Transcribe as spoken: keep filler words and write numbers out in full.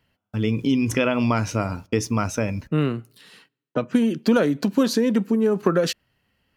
Paling in sekarang mask lah, face mask kan. Hmm. Tapi itulah, itu pun sebenarnya dia punya production